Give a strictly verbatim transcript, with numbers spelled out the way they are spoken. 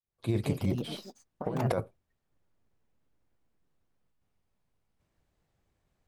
كتير كتير. كتير. وانت؟